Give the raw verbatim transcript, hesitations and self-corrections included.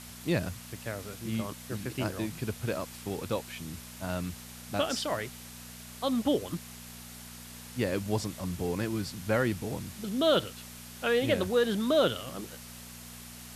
Yeah. Who cares if you, you can't? You're a fifteen-year-old. You could have put it up for adoption. Um, that's... But I'm sorry. Unborn? Yeah, it wasn't unborn. It was very born. It was murdered. I mean, again, yeah. the word is murder. I'm...